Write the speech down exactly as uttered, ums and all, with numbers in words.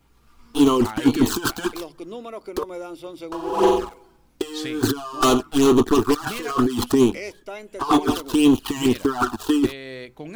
you know, take it fifty. Los números que no me dan son segundos. Sí. Is, uh, you know, the progression of these teams. How these teams change throughout the season.